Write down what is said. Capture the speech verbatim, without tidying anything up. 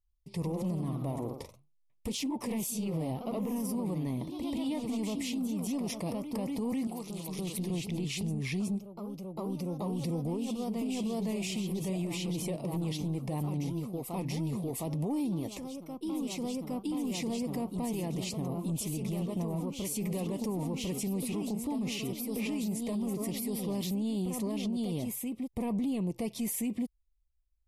Это ровно наоборот. Почему красивая, образованная, приятная в общении девушка, которой может строить личную жизнь, а у другой, не обладающей выдающимися внешними данными, от женихов отбоя нет? Или у человека, или у человека порядочного, интеллигентного, всегда готового протянуть руку помощи, жизнь становится все сложнее и сложнее. Проблемы так и сыплют.